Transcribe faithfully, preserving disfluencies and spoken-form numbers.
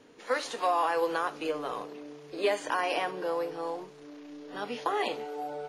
First of all, I will not be alone. Yes, I am going home, and I'll be fine.